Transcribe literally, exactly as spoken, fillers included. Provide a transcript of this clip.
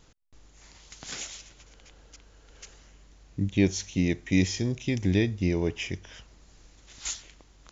детские песенки для девочек